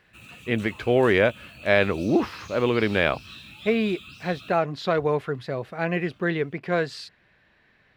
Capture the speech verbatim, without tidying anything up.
in Victoria, and woof, have a look at him now. He has done so well for himself, and it is brilliant because